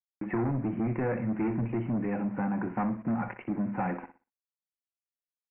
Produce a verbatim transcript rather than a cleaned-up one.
Position behielt er im Wesentlichen während seiner gesamten aktiven Zeit.